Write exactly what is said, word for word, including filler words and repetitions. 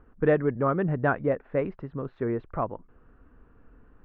But Edward Norman had not yet faced his most serious problem.